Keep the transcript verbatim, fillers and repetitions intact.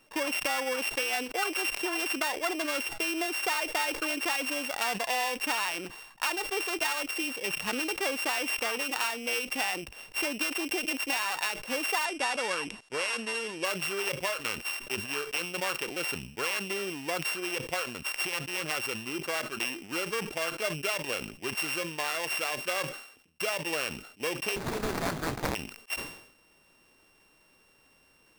for a Star Wars fan, or just curious about one of the most famous sci-fi franchises of all time. Unofficial Galaxies is coming to Kosai starting on May tenth, so get your tickets now at kosai dot org. Brand new luxury apartments. If you're in the market, listen, brand new luxury apartments. Champion has a new property, River Park of Dublin, which is a mile south of Dublin, located in the